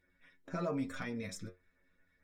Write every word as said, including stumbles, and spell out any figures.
ถ้าเรามี kindness